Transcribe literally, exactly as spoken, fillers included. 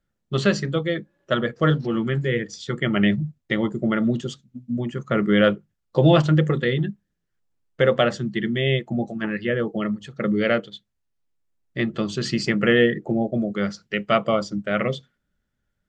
No sé, siento que tal vez por el volumen de ejercicio que manejo, tengo que comer muchos, muchos carbohidratos. Como bastante proteína, pero para sentirme como con energía debo comer muchos carbohidratos. Entonces, sí, siempre como como que bastante papa, bastante arroz.